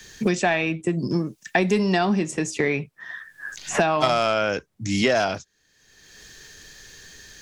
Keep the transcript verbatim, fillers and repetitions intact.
which I didn't, I didn't know his history. So, uh, yeah.